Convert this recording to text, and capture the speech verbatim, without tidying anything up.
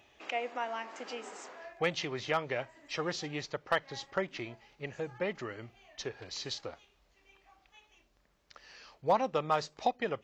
gave my life to Jesus. When she was younger, Charissa used to practice preaching in her bedroom to her sister. One of the most popular